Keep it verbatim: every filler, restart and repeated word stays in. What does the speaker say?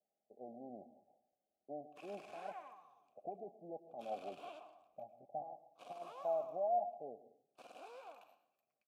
علمی نیست. این این حرف خودش یه تناقض. چند تا راه